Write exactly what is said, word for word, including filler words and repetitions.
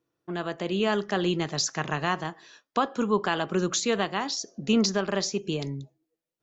Una bateria alcalina descarregada pot provocar la producció de gas dins del recipient.